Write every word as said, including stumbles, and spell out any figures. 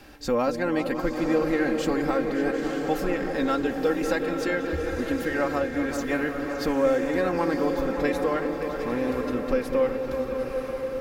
So I was going to make a quick video here and show you how to do it. Hopefully in under thirty seconds here, we can figure out how to do this together. So uh, you're going to want to go to the Play Store. So I'm going to go to the Play Store.